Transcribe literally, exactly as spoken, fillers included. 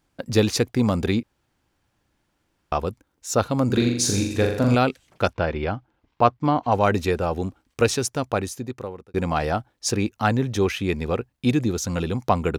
ജൽശക്തി മന്ത്രി റാവത്ത്, സഹമന്ത്രി ശ്രീ രത്തൻലാൽ കത്താരിയ, പദ്മ അവാർഡ് ജേതാവും പ്രശസ്ത പരിസ്ഥിതി പ്രവർത്തകനുമായ ശ്രീ അനിൽ ജോഷി എന്നിവർ ഇരു ദിവസങ്ങളിലും പങ്കെടുക്കും.